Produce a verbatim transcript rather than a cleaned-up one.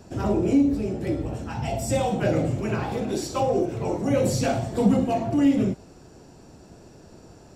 I don't need clean paper. I excel better when I hit the stove. A real chef can whip up three of them.